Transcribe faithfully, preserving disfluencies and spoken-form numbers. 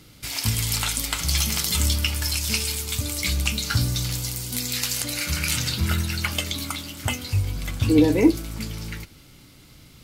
এইভাবে